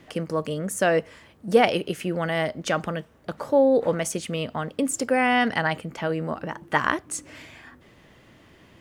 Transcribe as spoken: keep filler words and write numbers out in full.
in blogging. So yeah, if you want to jump on a, a call or message me on Instagram and I can tell you more about that.